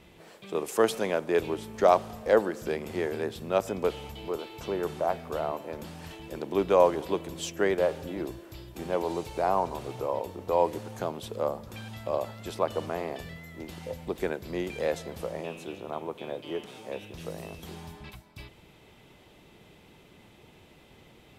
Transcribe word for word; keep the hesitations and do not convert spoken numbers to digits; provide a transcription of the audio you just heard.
So the first thing I did was drop everything here. There's nothing but, but a clear background, and, and the blue dog is looking straight at you. You never look down on the dog. The dog becomes uh, uh, just like a man. He's looking at me, asking for answers, and I'm looking at it, asking for answers.